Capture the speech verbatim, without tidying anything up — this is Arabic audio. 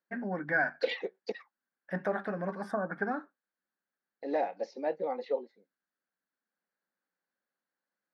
ورجعت. انت رحت الامارات اصلا قبل كده؟ لا بس مقدم على شغل فيه.